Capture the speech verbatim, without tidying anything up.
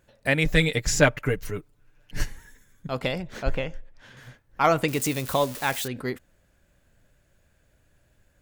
Anything except grapefruit. Okay, okay. I don't think it's even called actually grapefruit.